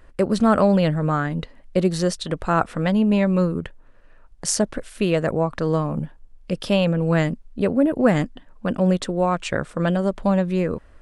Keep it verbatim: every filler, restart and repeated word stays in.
It was not only in her mind. It existed apart from any mere mood, a separate fear that walked alone. It came and went, yet when it went, went only to watch her from another point of view.